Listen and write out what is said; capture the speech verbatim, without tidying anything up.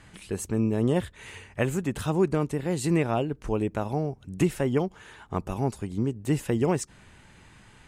la semaine dernière. Elle veut des travaux d'intérêt général pour les parents défaillants. Un parent entre guillemets défaillant. Est-ce